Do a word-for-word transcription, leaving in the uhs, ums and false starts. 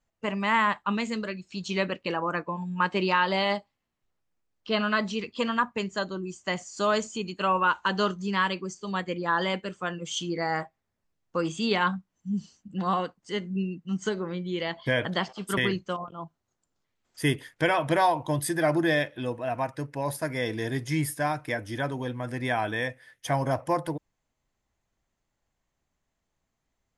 per me, a me sembra difficile perché lavora con un materiale che non ha, gir- che non ha pensato lui stesso e si ritrova ad ordinare questo materiale per farne uscire poesia. No, cioè, non so come dire, a Certo, darci proprio sì. il tono. Sì, però, però considera pure lo- la parte opposta che il regista che ha girato quel materiale c'ha un rapporto